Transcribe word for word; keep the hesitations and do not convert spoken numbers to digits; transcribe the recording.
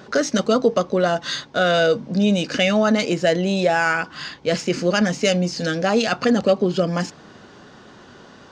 Kasi na koya ko pakola uh, nini crayon wana ezali ya ya Sephora na se misu na ngai après na koya ko zwa masque